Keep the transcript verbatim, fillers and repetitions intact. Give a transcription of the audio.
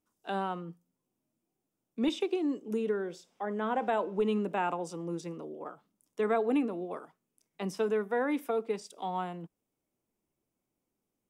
Um, Michigan leaders are not about winning the battles and losing the war. They're about winning the war. And so they're very focused on